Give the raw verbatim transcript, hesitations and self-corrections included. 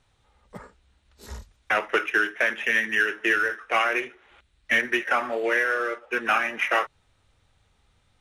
Now put your attention in your etheric body and become aware of the nine chakras.